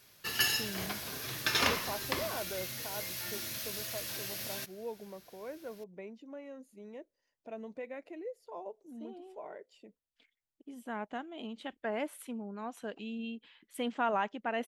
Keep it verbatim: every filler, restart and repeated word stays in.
Sim. Não faço nada, sabe? Se eu, se eu vou, fa- se eu vou pra rua, alguma coisa, eu vou bem de manhãzinha pra não pegar aquele sol muito Sim. forte. Exatamente, é péssimo, nossa, e sem falar que parece